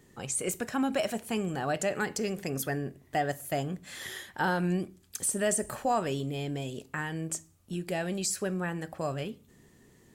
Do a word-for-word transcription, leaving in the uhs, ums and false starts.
It's become a bit of a thing, though. I don't like doing things when they're a thing. Um, so there's a quarry near me, and you go and you swim around the quarry.